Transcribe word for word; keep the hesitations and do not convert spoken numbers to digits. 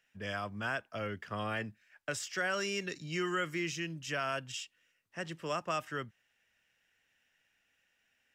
Now, Matt O'Kine, Australian Eurovision judge. How'd you pull up after a